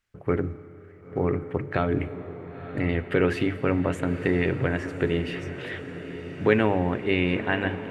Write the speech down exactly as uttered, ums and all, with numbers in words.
acuerdo, por, por cable. Eh, pero sí, fueron bastante buenas experiencias. Bueno, eh, Ana,